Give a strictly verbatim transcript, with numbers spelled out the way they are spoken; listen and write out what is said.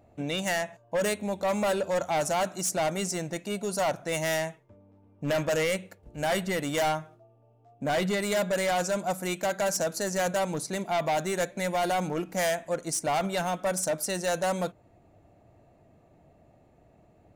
है और एक मुकम्मल और आज़ाद इस्लामी जिंदगी गुजारते हैं। नंबर एक, नाइजीरिया। नाइजीरिया बरे आज़म अफ्रीका का सबसे ज्यादा मुस्लिम आबादी रखने वाला मुल्क है और इस्लाम यहाँ पर सबसे ज्यादा